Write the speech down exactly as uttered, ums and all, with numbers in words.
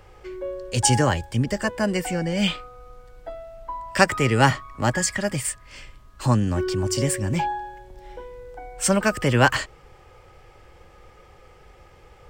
一度は行ってみたかったんですよね。カクテルは私からです。ほんの気持ちですがね。そのカクテルは